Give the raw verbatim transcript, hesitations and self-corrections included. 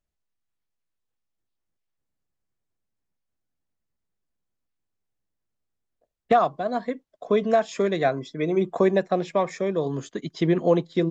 Ya bana hep coinler şöyle gelmişti. Benim ilk coinle tanışmam şöyle olmuştu. iki bin on iki